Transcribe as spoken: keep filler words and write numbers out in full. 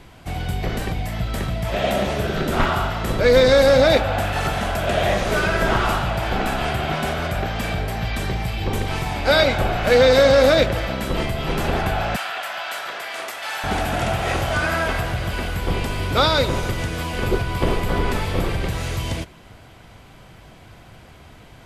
Hey, hey, hey, hey, hey! Hey, hey, hey, hey, hey! Nine!